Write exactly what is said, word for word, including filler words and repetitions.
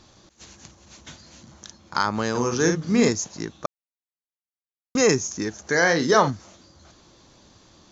А мы уже вместе, вместе, втроем.